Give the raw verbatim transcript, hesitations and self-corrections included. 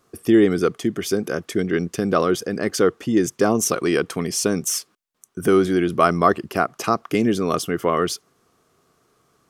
Ethereum is up two percent at two hundred ten dollars, and X R P is down slightly at twenty cents. Those leaders by market cap, top gainers in the last twenty-four hours.